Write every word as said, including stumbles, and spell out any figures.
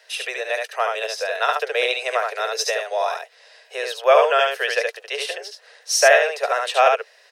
should be the next Prime Minister, and after meeting him I can understand why. He is well known for his expeditions, sailing to uncharted